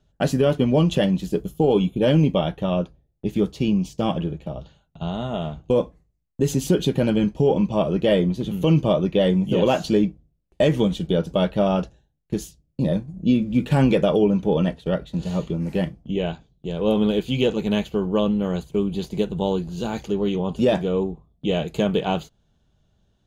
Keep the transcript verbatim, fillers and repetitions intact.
Actually, there has been one change, is that before you could only buy a card if your team started with a card. Ah. But this is such a kind of important part of the game, such a mm. fun part of the game, that, yes. well, actually, everyone should be able to buy a card, because, you know, you, you can get that all-important extra action to help you in the game. Yeah, yeah. Well, I mean, if you get, like, an extra run or a throw just to get the ball exactly where you want it yeah. to go, yeah, it can be absolutely...